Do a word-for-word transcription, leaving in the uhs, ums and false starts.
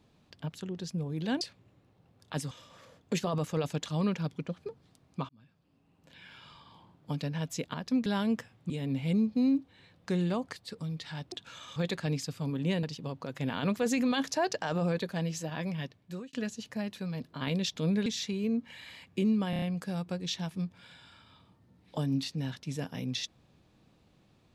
absolutes Neuland. Also ich war aber voller Vertrauen und habe gedacht, mach mal. Und dann hat sie atemlang mit ihren Händen gelockt und hat, heute kann ich so formulieren, hatte ich überhaupt gar keine Ahnung, was sie gemacht hat, aber heute kann ich sagen, hat Durchlässigkeit für mein eine Stunde Geschehen in meinem Körper geschaffen. Und nach dieser einen